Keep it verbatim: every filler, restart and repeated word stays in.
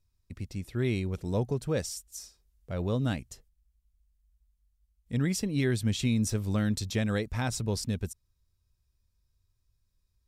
E P T three with Local Twists by Will Knight. In recent years, machines have learned to generate passable snippets